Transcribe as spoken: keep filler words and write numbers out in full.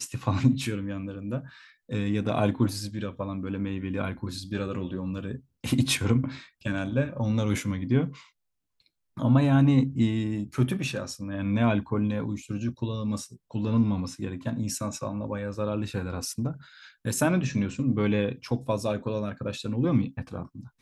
viski falan içiyorum yanlarında. E, ya da alkolsüz bira falan, böyle meyveli alkolsüz biralar oluyor. Onları içiyorum genelde. Onlar hoşuma gidiyor. Ama yani e, kötü bir şey aslında. Yani ne alkol ne uyuşturucu kullanılması, kullanılmaması gereken, insan sağlığına bayağı zararlı şeyler aslında. E, sen ne düşünüyorsun? Böyle çok fazla alkol alan arkadaşların oluyor mu etrafında?